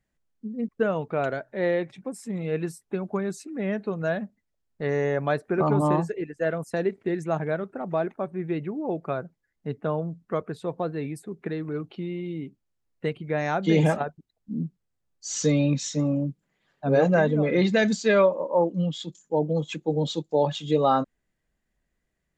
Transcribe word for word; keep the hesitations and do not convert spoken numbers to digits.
Então, cara, é tipo assim, eles têm um conhecimento, né? É, mas pelo que eu sei, eles, Aham. eles eram C L T, eles largaram o trabalho para viver de WoW, cara. Então, para a pessoa fazer isso, creio eu que tem que ganhar Que, bem, re- sabe? sim, sim. É Na minha verdade. opinião, mesmo. né? Eles devem ser ó, ó, um, su- algum tipo, algum suporte de lá.